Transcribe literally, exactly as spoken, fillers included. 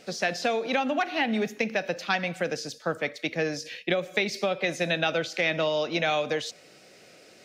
said. So, you know, on the one hand, you would think that the timing for this is perfect because, you know, Facebook is in another scandal. You know, there's